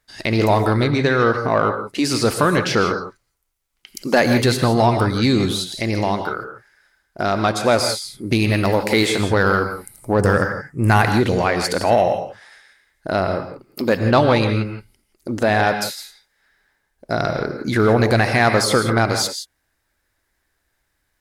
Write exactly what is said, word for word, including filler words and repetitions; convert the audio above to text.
any longer. Maybe there are pieces of furniture that you just no longer use any longer, uh, much less being in a location where where they're not utilized at all. Uh, but knowing that uh, you're only going to have a certain amount of